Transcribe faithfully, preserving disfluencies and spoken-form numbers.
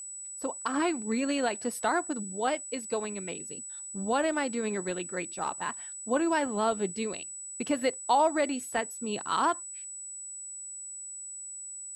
So I really like to start with what is going amazing. What am I doing a really great job at? What do I love doing? Because it already sets me up